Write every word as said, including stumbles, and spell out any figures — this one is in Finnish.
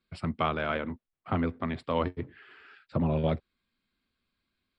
päälle ja ajanut Hamiltonista ohi samalla lailla